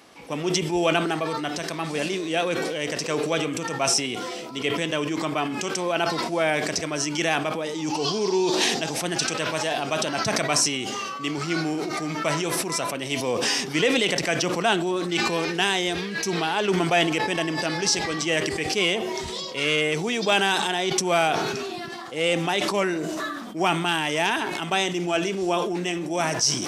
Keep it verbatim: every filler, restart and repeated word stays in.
Kwa mujibu wa namna ambavyo tunataka mambo yawe katika ukuaji wa mtoto, basi ningependa ujue kwamba mtoto anapokuwa katika mazingira ambapo yuko huru na kufanya chochote ambacho anataka, basi ni muhimu kumpa hiyo fursa afanye hivyo. Vile vile katika jopo langu niko naye mtu maalum ambaye ningependa nimtambulishe kwa njia ya kipekee. E, huyu bwana anaitwa e, Michael Wamaya ambaye ni mwalimu wa unengwaji.